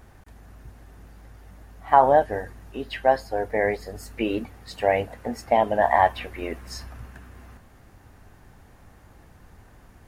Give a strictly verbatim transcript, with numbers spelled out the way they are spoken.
However, each wrestler varies in speed, strength, and stamina attributes.